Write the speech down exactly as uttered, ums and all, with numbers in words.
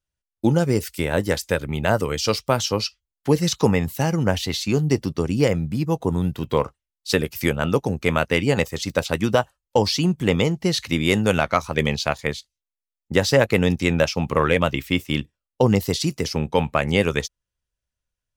Una vez que hayas terminado esos pasos, puedes comenzar una sesión de tutoría en vivo con un tutor, seleccionando con qué materia necesitas ayuda o simplemente escribiendo en la caja de mensajes. Ya sea que no entiendas un problema difícil o necesites un compañero de